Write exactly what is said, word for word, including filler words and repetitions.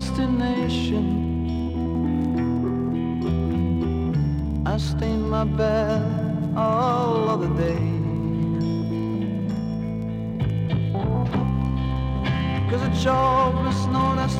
Destination. I stay in my bed all of the day, 'cause a jobless, no, that's